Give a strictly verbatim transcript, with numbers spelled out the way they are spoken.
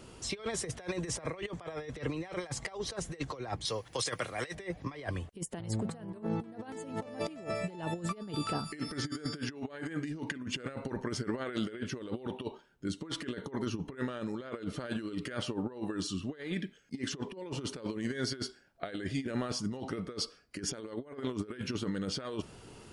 Acciones están en desarrollo para determinar las causas del colapso. José Pernalete, Miami. Están escuchando un avance informativo de La Voz de América. El presidente Joe Biden dijo que luchará por preservar el derecho al aborto después que la Corte Suprema anulara el fallo del caso Roe versus Wade y exhortó a los estadounidenses a elegir a más demócratas que salvaguarden los derechos amenazados.